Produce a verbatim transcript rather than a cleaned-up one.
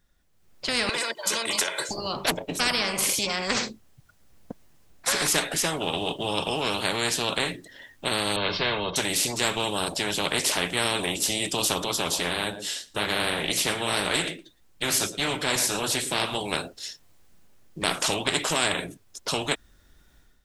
就有没有人那边说发点钱？像像我我我偶尔还会说，哎，呃，像我这里新加坡嘛，就是说，哎，彩票累积多少多少钱，大概一千万，哎，又是又该时候去发梦了，那投个一块，投个